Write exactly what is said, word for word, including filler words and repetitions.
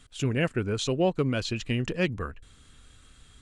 Soon after this, a welcome message came to Egbert.